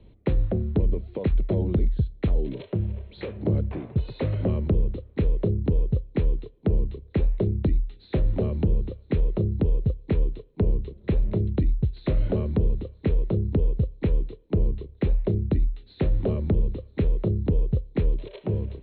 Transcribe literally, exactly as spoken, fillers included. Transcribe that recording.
Motherfuck the police. Hold up. Suck my dick. Suck my mother, mother, mother, mother, motherfucking dick. Suck my mother, mother, mother, mother, motherfucking dick. Suck my mother, mother, mother, mother, motherfucking dick. Suck my mother, mother, mother, mother, mother.